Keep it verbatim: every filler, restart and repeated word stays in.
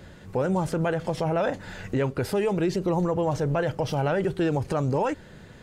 Podemos hacer varias cosas a la vez, y aunque soy hombre y dicen que los hombres no podemos hacer varias cosas a la vez, yo estoy demostrando hoy